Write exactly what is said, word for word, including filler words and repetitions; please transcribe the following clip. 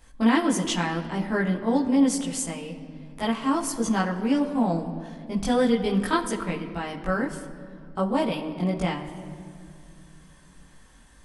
When I was a child, I heard an old minister say that a house was not a real home until it had been consecrated by a birth, a wedding, and a death.